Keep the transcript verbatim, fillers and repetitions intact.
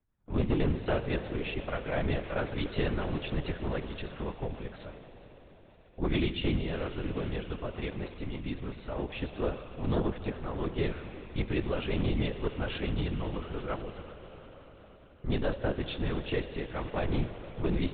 выделен соответствующей программе развития научно-технологического комплекса. Увеличение разрыва между потребностями бизнес-сообщества в новых технологиях и предложениями в отношении новых разработок. Недостаточное участие компаний в инвестициях